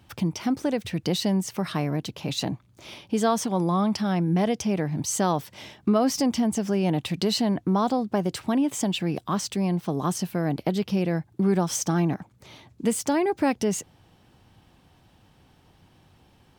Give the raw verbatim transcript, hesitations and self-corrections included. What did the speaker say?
of contemplative traditions for higher education. He's also a longtime meditator himself, most intensively in a tradition modeled by the twentieth century Austrian philosopher and educator Rudolf Steiner. The Steiner practice